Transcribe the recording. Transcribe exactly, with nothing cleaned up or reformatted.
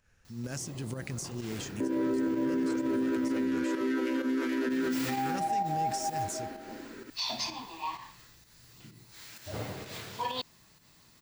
Message of reconciliation. He's the ministry of reconciliation. And nothing makes sense.